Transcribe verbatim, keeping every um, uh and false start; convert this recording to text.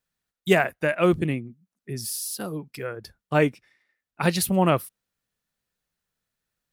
yeah, the opening is so good. Like, I just want to